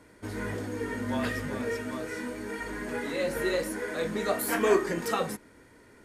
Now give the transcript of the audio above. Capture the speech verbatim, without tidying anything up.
Buzz, buzz, buzz. Yes, yes. I big up Smoke and Tubbs.